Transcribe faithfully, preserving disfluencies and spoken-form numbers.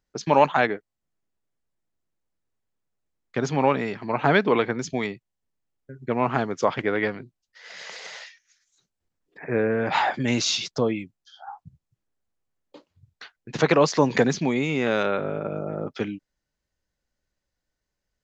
اسمه مروان حاجه. كان اسمه مروان ايه، مروان حامد ولا كان اسمه ايه؟ كان مروان حامد، صح كده، جامد. آه ماشي طيب. انت فاكر اصلا كان اسمه ايه آه في